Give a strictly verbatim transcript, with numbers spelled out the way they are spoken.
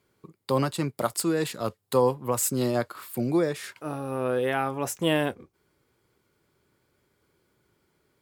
to, na čem pracuješ a to vlastně, jak funguješ? Uh, já vlastně